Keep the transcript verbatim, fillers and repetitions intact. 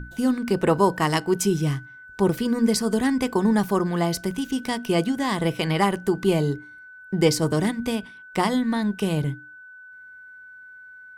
acción que provoca la cuchilla. Por fin un desodorante con una fórmula específica que ayuda a regenerar tu piel. Desodorante Calm and Care.